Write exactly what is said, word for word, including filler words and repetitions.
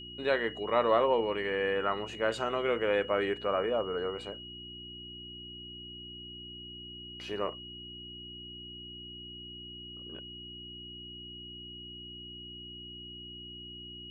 Tendría que currar o algo, porque la música esa no creo que le dé para vivir toda la vida, pero yo qué sé. Si no...